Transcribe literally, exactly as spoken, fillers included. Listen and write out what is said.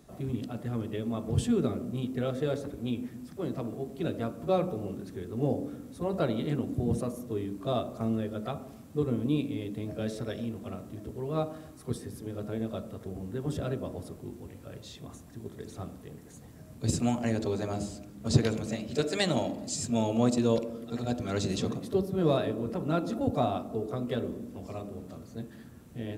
というふうに当てはめて、まあ、母集団に照らし合わせた時にそこに多分大きなギャップがあると思うんですけれども、そのあたりへの考察というか考え方、どのように展開したらいいのかなというところが少し説明が足りなかったと思うので、もしあれば補足お願いしますということでさんてんですね。ご質問ありがとうございます。申し訳ありません。一つ目の質問をもう一度伺ってもよろしいでしょうか。一つ目は、えー、多分ナッジ効果と関係あるのかなと思ったんですね。え